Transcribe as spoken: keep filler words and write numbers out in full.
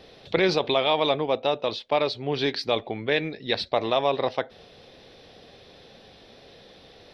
Després aplegava la novetat als pares músics del convent i es parlava al refectori.